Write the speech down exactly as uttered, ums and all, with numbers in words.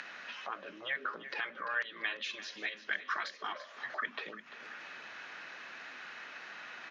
are the near contemporary mentions made by Prosper of Aquitaine.